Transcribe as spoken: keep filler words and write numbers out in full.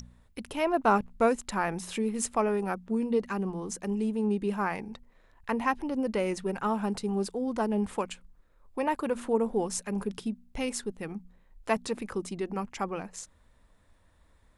It came about both times through his following up wounded animals and leaving me behind, and happened in the days when our hunting was all done on foot. When I could afford a horse and could keep pace with him, that difficulty did not trouble us.